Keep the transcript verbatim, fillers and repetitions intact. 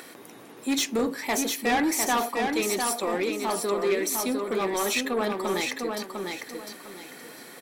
Each book has Each a fairly self-contained story, although they are still chronological and connected.